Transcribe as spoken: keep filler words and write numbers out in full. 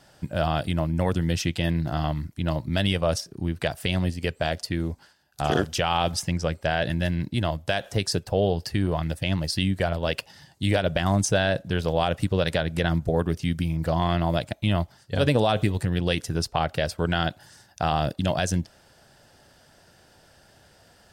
uh, you know, Northern Michigan. Um, you know, many of us, we've got families to get back to, uh, sure. jobs, things like that. And then, you know, that takes a toll too on the family. So you got to like, you got to balance that. There's a lot of people that got to get on board with you being gone, all that, you know, yeah. so I think a lot of people can relate to this podcast. We're not, uh, you know, as in